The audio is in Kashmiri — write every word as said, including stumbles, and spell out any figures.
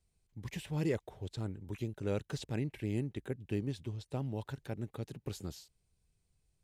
بہٕ چھس واریاہ کھوژان بُکِنگ کلرکس پنٕنۍ ٹرین ٹکٹ دویمِس دۄہس تام موخر کرنہٕ خٲطرٕ پرژھنس ۔